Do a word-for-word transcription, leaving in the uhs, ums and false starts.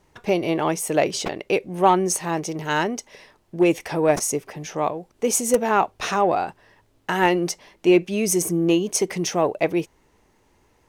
in isolation. It runs hand in hand with coercive control. This is about power, and the abusers need to control everything.